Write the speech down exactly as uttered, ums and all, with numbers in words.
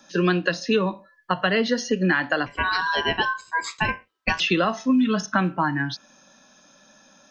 L'instrumentació apareix assignat a la finestra de xilòfon i les campanes.